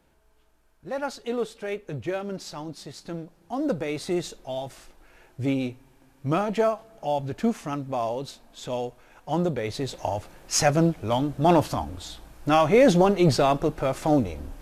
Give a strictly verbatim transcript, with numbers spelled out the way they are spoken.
Let us illustrate the German sound system on the basis of the merger of the two front vowels, so on the basis of seven long monophthongs. Now here's one example per phoneme.